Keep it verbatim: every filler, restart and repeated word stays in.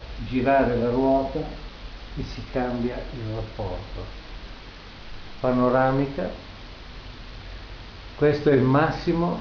girare la ruota e si cambia il rapporto. Panoramica, questo è il massimo